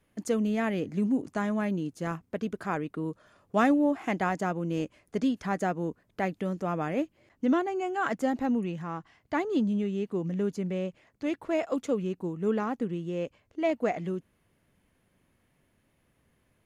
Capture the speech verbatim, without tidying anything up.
အကြုံနေရတဲ့လူမှုအတိုင်းဝိုင်းနေကြားပဋိပက္ခတွေကိုဝိုင်းဝန်းဟန့်တားကြဖို့နဲ့သတိထားကြဖို့တိုက်တွန်းသွားပါတယ်။မြန်မာနိုင်ငံကအကြမ်းဖက်မှုတွေဟာတိုင်းပြည်ညီညွတ်ရေးကိုမလိုချင်ပဲသွေးခွဲအုပ်ချုပ်ရေးကိုလိုလားသူတွေရဲ့လှည့်ကွက်အလို